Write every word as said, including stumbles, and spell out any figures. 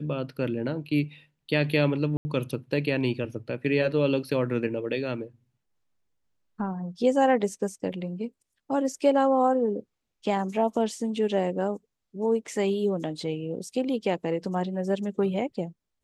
बात कर लेना कि क्या क्या मतलब वो कर सकता है क्या नहीं कर सकता, फिर या तो अलग से ऑर्डर देना पड़ेगा हमें। हाँ, ये सारा डिस्कस कर लेंगे। और इसके अलावा और कैमरा पर्सन जो रहेगा वो एक सही होना चाहिए, उसके लिए क्या करें, तुम्हारी नजर में कोई है क्या?